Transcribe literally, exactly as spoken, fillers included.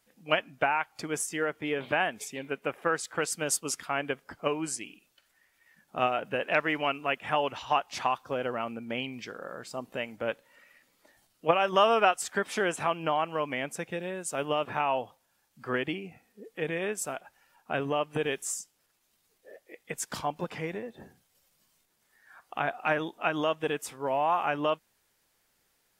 went back to a syrupy event, you know, that the first Christmas was kind of cozy, uh, that everyone like held hot chocolate around the manger or something. But what I love about Scripture is how non-romantic it is. I love how gritty it is. I, I love that it's it's complicated. I, I I love that it's raw. I love